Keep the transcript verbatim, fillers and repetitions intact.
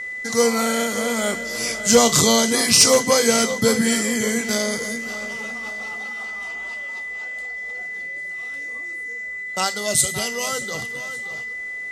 جا خالی شو باید ببینه. بنده وسطن راه انداختن